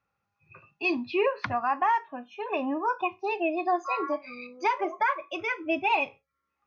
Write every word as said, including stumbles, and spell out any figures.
Ils durent se rabattre sur les nouveaux quartiers résidentiels de Jakobstad et de Veddel.